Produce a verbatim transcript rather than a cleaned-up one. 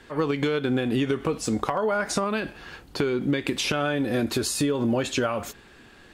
really good, and then either put some car wax on it to make it shine and to seal the moisture out.